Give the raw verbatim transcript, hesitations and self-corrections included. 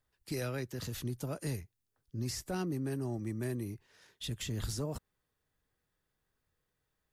כי הרי תכף נתראה. נסתה ממנו וממני שכשאחזור